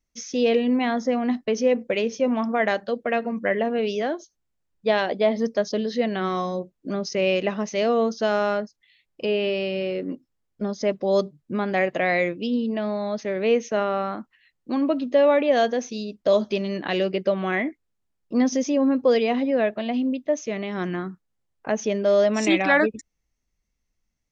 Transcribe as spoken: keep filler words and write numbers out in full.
si él me hace una especie de precio más barato para comprar las bebidas, ya, ya eso está solucionado. No sé, las gaseosas, eh, no sé, puedo mandar traer vino, cerveza, un poquito de variedad, así todos tienen algo que tomar. Y no sé si vos me podrías ayudar con las invitaciones, Ana, haciendo de Sí, manera... claro, vir-